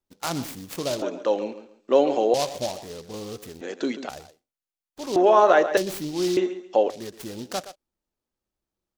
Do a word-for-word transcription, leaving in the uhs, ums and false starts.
暗时出来运动，拢予我看到无情的对待。不如我来顶示威，互热情甲